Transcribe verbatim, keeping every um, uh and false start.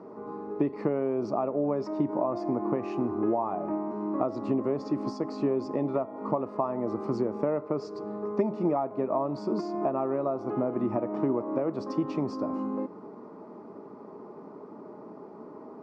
because I'd always keep asking the question, why? I was at university for six years, ended up qualifying as a physiotherapist, thinking I'd get answers, and I realized that nobody had a clue what they were just teaching stuff.